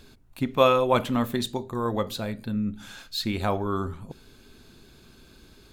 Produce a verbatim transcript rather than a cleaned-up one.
keep uh, watching our Facebook or our website and see how we're